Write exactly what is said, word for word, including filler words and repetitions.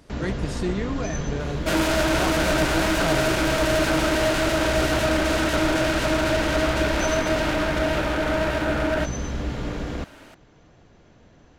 Great to see you, and uh,